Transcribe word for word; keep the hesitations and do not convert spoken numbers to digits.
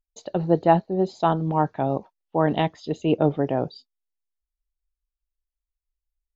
of the death of his son Marco for an ecstasy overdose.